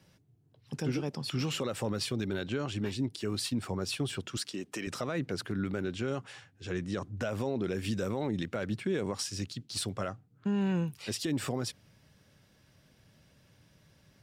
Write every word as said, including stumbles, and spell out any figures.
en termes toujours, de rétention. Toujours sur la formation des managers, j'imagine qu'il y a aussi une formation sur tout ce qui est télétravail, parce que le manager, j'allais dire d'avant, de la vie d'avant, il n'est pas habitué à voir ses équipes qui ne sont pas là. Mmh. Est-ce qu'il y a une formation ?